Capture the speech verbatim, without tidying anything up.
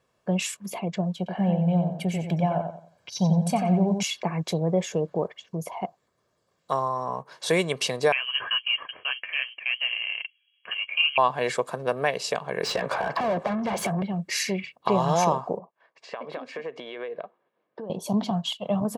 跟蔬菜中，就看有没有就是比较平价、优质、打折的水果的蔬菜。哦，所以你评价啊，还是说看它的卖相，还是先看看我当下想不想吃这样水果？啊、想不想吃是第一位的。对，想不想吃，然后再